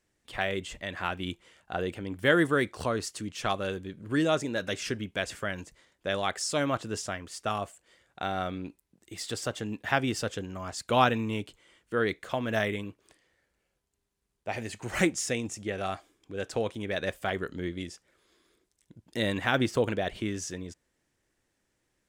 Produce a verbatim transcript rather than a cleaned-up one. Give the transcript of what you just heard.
Cage and Harvey. Uh, they're coming very, very close to each other, realizing that they should be best friends. They like so much of the same stuff. Um, he's just such a, Harvey is such a nice guy to Nick, very accommodating. They have this great scene together where they're talking about their favorite movies. And Harvey's talking about his, and he's,